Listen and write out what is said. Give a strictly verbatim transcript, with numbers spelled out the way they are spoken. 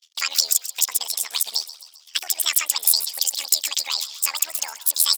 Time refused. Responsibility does not rest with me. I thought it was now time to end the scene, which was becoming too comically grave, so I went towards the door, simply saying,